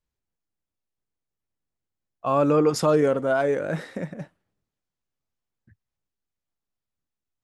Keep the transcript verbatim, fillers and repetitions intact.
اه اللي هو القصير ده، ايوه.